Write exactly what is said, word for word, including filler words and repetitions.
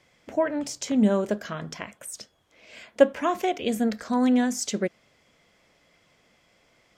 Important to know the context. The prophet isn't calling us to